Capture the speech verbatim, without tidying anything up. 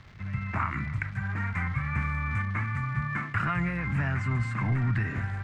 Krange versus Rode.